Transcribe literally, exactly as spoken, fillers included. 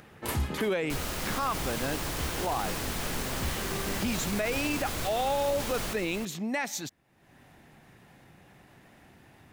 to a confident life. He's made all the things necessary.